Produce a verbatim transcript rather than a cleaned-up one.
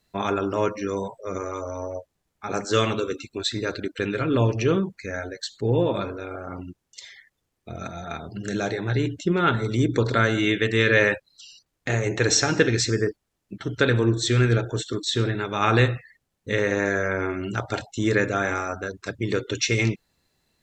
all'alloggio, eh, alla zona dove ti ho consigliato di prendere alloggio, che è all'Expo, al- eh, nell'area marittima, e lì potrai vedere, è interessante perché si vede tutta l'evoluzione della costruzione navale, ehm, a partire da- da- dal milleottocento.